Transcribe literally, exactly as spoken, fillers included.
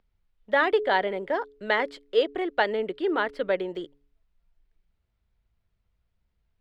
దాడి కారణంగా match April పన్నెండుకి మార్చబడింది.